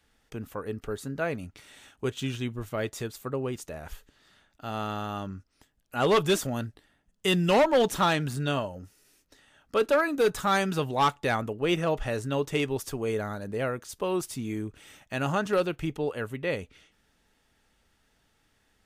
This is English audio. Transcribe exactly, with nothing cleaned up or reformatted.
open for in-person dining, which usually provide tips for the waitstaff. Um, I love this one. In normal times, no. But during the times of lockdown, the wait help has no tables to wait on, and they are exposed to you and a hundred other people every day.